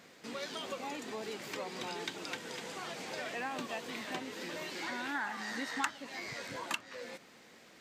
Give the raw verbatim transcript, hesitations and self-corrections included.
I bought it from uh, around thirteen countries. Ah, this market.